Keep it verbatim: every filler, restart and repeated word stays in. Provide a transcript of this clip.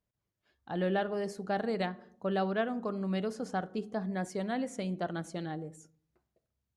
A lo largo de su carrera colaboraron con numerosos artistas nacionales e internacionales.